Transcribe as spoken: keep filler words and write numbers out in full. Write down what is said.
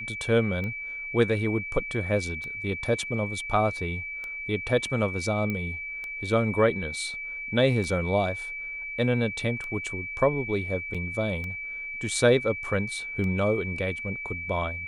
determine whether he would put to hazard the attachment of his party, the attachment of his army, his own greatness, nay his own life, in an attempt which would probably have been vain, to save a prince whom no engagement could bind.